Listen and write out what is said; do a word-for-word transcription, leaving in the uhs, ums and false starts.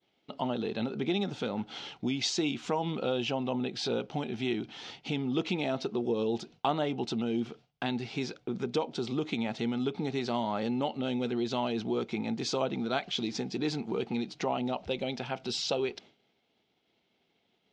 eyelid. And at the beginning of the film, we see from uh, Jean-Dominic's uh, point of view, him looking out at the world, unable to move, and his the doctor's looking at him and looking at his eye and not knowing whether his eye is working and deciding that actually, since it isn't working and it's drying up, they're going to have to sew it